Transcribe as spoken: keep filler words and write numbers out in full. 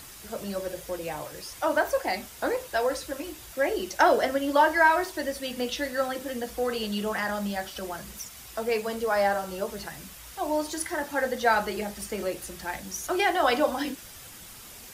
put me over the forty hours. Oh, that's okay. Okay, that works for me. Great. Oh, and when you log your hours for this week, make sure you're only putting the forty and you don't add on the extra ones. Okay, when do I add on the overtime? Oh, well, it's just kind of part of the job that you have to stay late sometimes. Oh yeah, no, I don't mind.